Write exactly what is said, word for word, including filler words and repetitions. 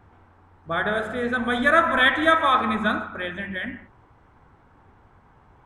Biodiversity is a measure of variety of organisms present and